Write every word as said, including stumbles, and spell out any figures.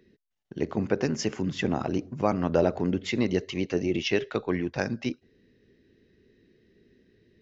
Le competenze funzionali vanno dalla conduzione di attività di ricerca con gli utenti